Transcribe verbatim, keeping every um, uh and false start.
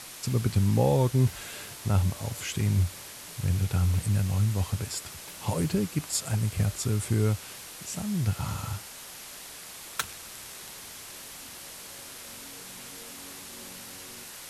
aber bitte morgen nach dem Aufstehen, wenn du dann in der neuen Woche bist. Heute gibt's eine Kerze für Sandra.